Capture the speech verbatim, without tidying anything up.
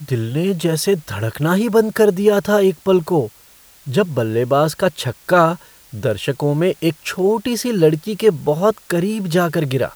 दिल ने जैसे धड़कना ही बंद कर दिया था एक पल को जब बल्लेबाज का छक्का दर्शकों में एक छोटी सी लड़की के बहुत करीब जाकर गिरा।